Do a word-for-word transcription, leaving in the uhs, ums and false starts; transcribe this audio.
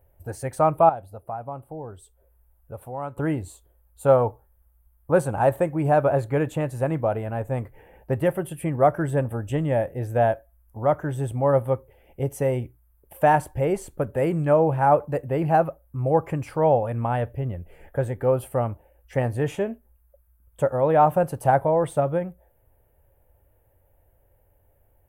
the six on fives, the five on fours, the four on threes. So, listen, I think we have as good a chance as anybody, and I think the difference between Rutgers and Virginia is that Rutgers is more of a, it's a fast pace, but they know how, they have more control, in my opinion, because it goes from transition to early offense, attack while we're subbing,